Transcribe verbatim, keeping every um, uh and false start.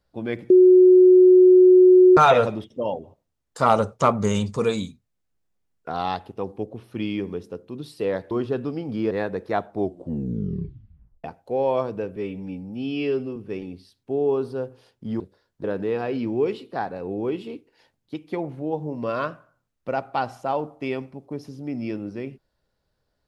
Como é que tá Terra Cara, do Sol? cara, tá bem por aí. Ah, aqui tá um pouco frio, mas tá tudo certo. Hoje é domingueira, né? Daqui a pouco acorda, vem menino, vem esposa e o né? Aí hoje, cara, hoje, o que que eu vou arrumar pra passar o tempo com esses meninos, hein?